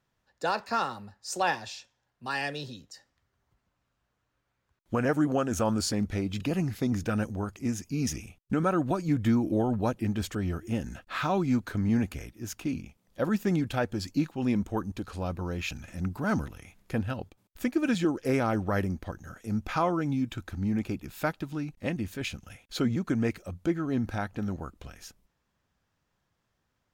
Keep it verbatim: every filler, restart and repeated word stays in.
dot com slash Miami Heat. When everyone is on the same page, getting things done at work is easy. No matter what you do or what industry you're in, how you communicate is key. Everything you type is equally important to collaboration, and Grammarly can help. Think of it as your A I writing partner, empowering you to communicate effectively and efficiently so you can make a bigger impact in the workplace.